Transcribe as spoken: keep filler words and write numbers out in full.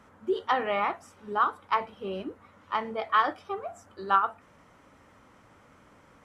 The Arabs laughed at him, and the alchemist laughed.